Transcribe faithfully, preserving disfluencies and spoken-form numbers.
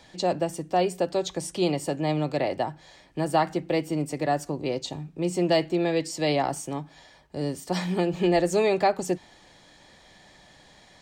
da se ta ista točka skine sa dnevnog reda na zahtjev predsjednice gradskog vijeća. Mislim da je time već sve jasno. Stvarno ne razumijem kako se